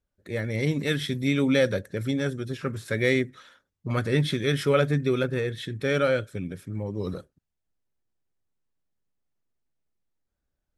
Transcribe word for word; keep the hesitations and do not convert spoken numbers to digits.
يعني عين قرش دي لولادك. ده في ناس بتشرب السجاير وما تعينش القرش ولا تدي ولادها قرش. انت ايه رأيك في ال- في الموضوع ده؟